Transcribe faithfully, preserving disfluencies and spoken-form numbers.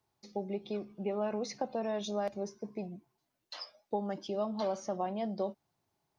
Республики Беларусь, которая желает выступить по мотивам голосования до